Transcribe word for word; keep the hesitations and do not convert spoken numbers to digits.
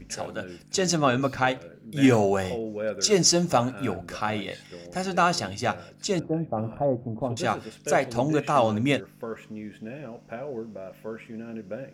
走的。健身房有没有开？有哎、欸，健身房有开耶、欸。但是大家想一下，健身房开的情况下，在同一个大楼里面。